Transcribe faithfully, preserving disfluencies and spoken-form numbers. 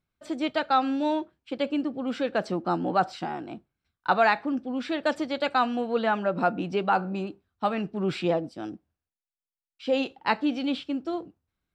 কাছে যেটা কাম্য সেটা কিন্তু পুরুষের কাছেও কাম্য বাৎসায়নে। আবার এখন পুরুষের কাছে যেটা কাম্য বলে আমরা ভাবি যে বাগ্মী হবেন পুরুষই একজন, সেই একই জিনিস কিন্তু